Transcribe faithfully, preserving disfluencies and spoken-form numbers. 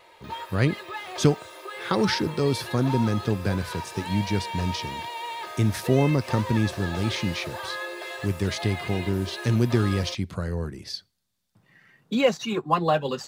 right? So how should those fundamental benefits that you just mentioned inform a company's relationships with their stakeholders and with their E S G priorities? E S G at one level is